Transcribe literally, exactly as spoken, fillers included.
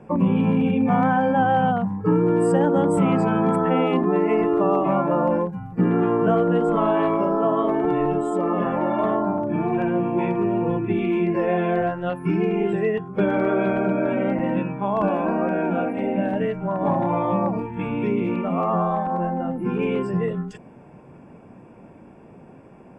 For me, my love, seven seasons pain may follow. Love is like a lonely sorrow, and we will be there, and I feel it burning hard, and I feel that it won't be long, and I feel it